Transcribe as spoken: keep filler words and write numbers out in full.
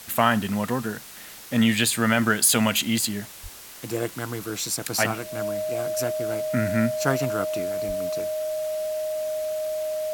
find in what order, and you just remember it so much easier. Eidetic memory versus episodic I, memory. Yeah, exactly right. Mm-hmm. Sorry to interrupt you. I didn't mean to.